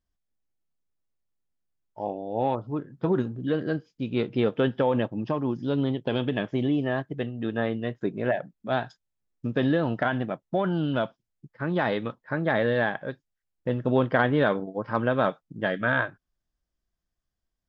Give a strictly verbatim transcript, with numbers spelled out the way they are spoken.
อ๋อพูดถ้าพูดถึงเรื่องเรื่องเกี่ยวเกี่ยวกับโจรๆเนี่ยผมชอบดูเรื่องนึงแต่มันเป็นหนังซีรีส์นะที่เป็นอยู่ใน Netflix นี่แหละว่ามันเป็นเรื่องของการแบบปล้นแบบครั้งใหญ่ครั้งใหญ่เลยแหละเออเป็นกระบวนการที่แบบโอ้โหทำแล้วแบบใหญ่มาก